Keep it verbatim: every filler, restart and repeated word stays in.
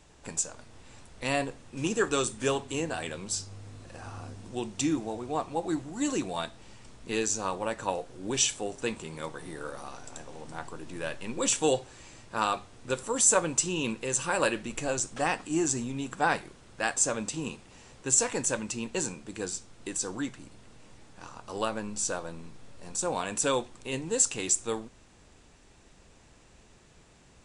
pin seven. And neither of those built-in items uh, will do what we want. What we really want is uh, what I call wishful thinking over here. Uh, I have a little macro to do that. In wishful, uh, the first seventeen is highlighted because that is a unique value, that seventeen. The second seventeen isn't because it's a repeat. Uh, eleven, seven, and so on. And so in this case, the